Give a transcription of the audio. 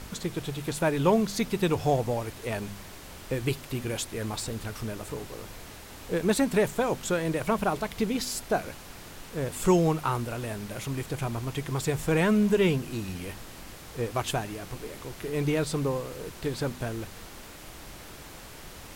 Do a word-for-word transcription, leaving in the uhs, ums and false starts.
Jag tycker att Sverige långsiktigt ändå har varit en eh, viktig röst i en massa internationella frågor. Eh, men sen träffar jag också en del, framförallt aktivister eh, från andra länder som lyfter fram att man tycker man ser en förändring i eh, vart Sverige är på väg. Och en del som då till exempel